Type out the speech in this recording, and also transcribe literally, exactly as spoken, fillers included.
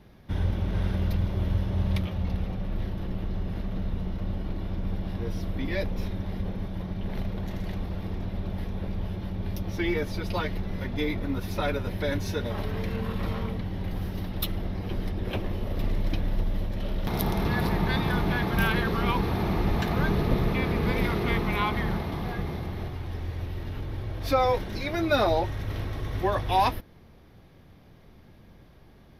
This be it. See, it's just like a gate in the side of the fence and a So even though we're off